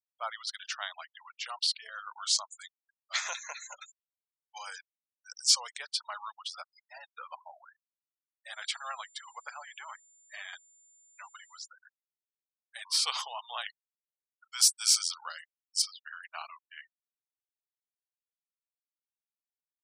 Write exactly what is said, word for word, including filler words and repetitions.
thought he was going to try and like do a jump scare or something. But so I get to my room, which is at the end of the hallway, and I turn around like, dude, what the hell are you doing? And nobody was there. And so I'm like, this this isn't right. This is very not okay.